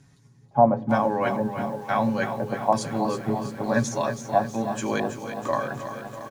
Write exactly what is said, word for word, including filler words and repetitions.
Thomas Malroy, Alan Wake, as a possible location for Lancelot, possible Joy Guard.